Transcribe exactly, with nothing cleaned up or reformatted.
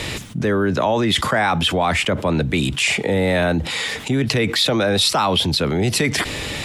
there were all these crabs washed up on the beach, and he would take some, there's thousands of them. He'd take the